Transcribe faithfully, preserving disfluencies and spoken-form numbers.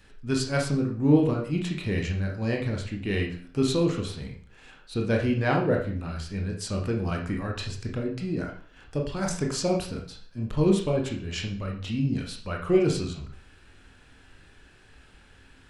This estimate ruled on each occasion that Lancaster gave the social scene, so that he now recognized in it something like the artistic idea, the plastic substance, imposed by tradition, by genius, by criticism.